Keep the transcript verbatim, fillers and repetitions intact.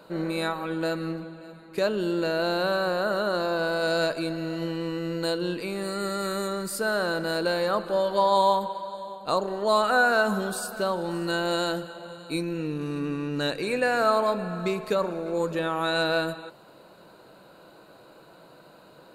يعلم كلا إن الإنسان ليطغى أن رآه استغنى إن إلى ربك الرجعى